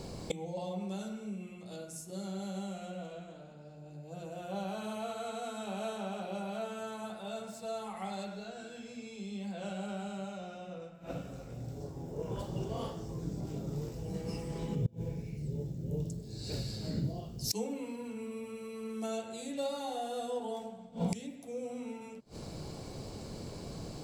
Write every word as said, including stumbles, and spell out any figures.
ومن أساء فعليها ثم إلى